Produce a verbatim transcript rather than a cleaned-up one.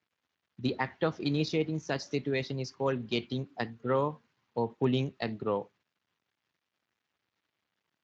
The act of initiating such situation is called getting aggro or pulling aggro.